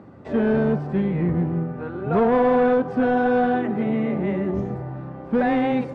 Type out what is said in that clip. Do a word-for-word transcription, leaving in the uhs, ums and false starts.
Just to you, the Lord turned his face